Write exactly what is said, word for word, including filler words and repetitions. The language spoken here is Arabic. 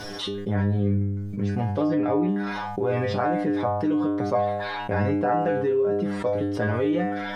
يعني مش منتظم قوي ومش عارف يتحط له خطة صح. يعني انت عندك دلوقتي في فترة ثانوية